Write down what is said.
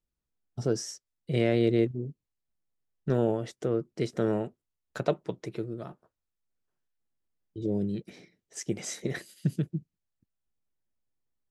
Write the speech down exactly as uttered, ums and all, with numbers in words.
あ、そうです。エーアイエルエル の人って人の片っぽって曲が非常に好きですね。